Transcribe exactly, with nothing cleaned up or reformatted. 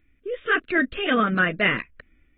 You slapped your tail on my back.